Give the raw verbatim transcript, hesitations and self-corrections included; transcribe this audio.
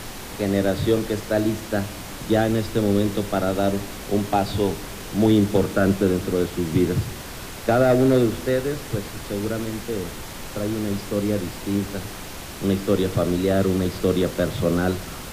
generación que está lista ya en este momento para dar un paso muy importante dentro de sus vidas. Cada uno de ustedes pues seguramente trae una historia distinta, una historia familiar, una historia personal,